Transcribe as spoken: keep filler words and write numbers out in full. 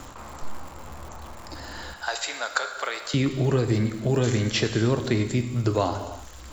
афина как пройти уровень уровень четвертый вид два